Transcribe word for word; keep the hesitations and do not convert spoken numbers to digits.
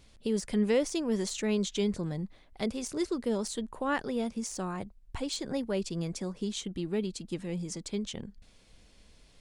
He was conversing with a strange gentleman, and his little girl stood quietly at his side, patiently waiting until he should be ready to give her his attention.